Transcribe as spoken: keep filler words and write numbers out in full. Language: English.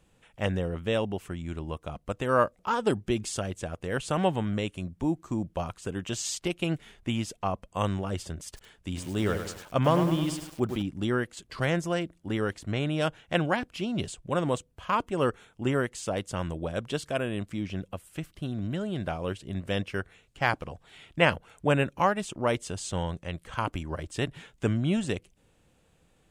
and they're available for you to look up. But there are other big sites out there, some of them making buku bucks, that are just sticking these up unlicensed, these lyrics. Among these would be Lyrics Translate, Lyrics Mania, and Rap Genius, one of the most popular lyrics sites on the web, just got an infusion of fifteen million dollars in venture capital. Now, when an artist writes a song and copyrights it, the music